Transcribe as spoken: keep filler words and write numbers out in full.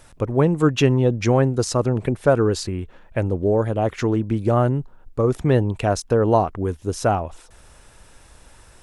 But when Virginia joined the Southern Confederacy and the war had actually begun, both men cast their lot with the South.